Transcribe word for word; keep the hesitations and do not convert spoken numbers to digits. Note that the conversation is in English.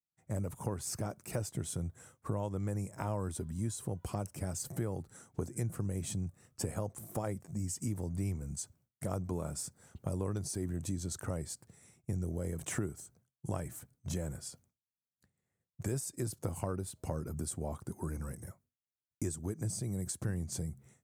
And of course, Scott Kesterson for all the many hours of useful podcasts filled with information to help fight these evil demons. God bless my Lord and Savior Jesus Christ in the way of truth, life, Janice. This is the hardest part of this walk that we're in right now, is witnessing and experiencing